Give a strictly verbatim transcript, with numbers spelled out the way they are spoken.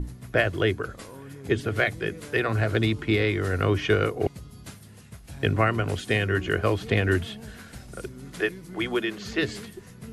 bad labor. It's the fact that they don't have an E P A or an OSHA or environmental standards or health standards uh, that we would insist